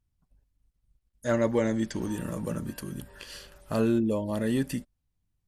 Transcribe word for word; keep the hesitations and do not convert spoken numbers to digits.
È una buona abitudine, una buona abitudine. Allora, io ti